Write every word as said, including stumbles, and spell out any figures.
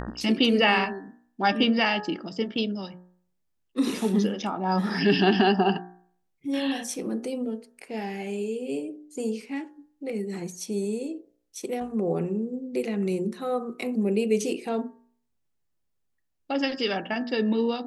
Xem phim ra, ngoài phim ra chỉ có xem phim thôi. Chị không có sự lựa chọn đâu. Nhưng mà chị muốn tìm một cái gì khác để giải trí. Chị đang muốn đi làm nến thơm. Em muốn đi với chị không? Có sao chị bảo đang trời mưa?